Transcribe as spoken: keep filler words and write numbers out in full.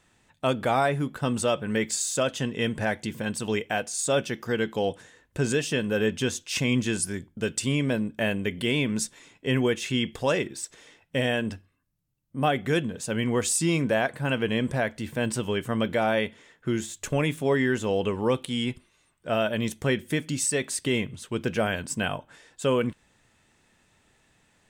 A guy who comes up and makes such an impact defensively at such a critical position that it just changes the, the team and, and the games in which he plays. And my goodness, I mean, we're seeing that kind of an impact defensively from a guy who's twenty-four years old, a rookie, uh, and he's played fifty-six games with the Giants now. So in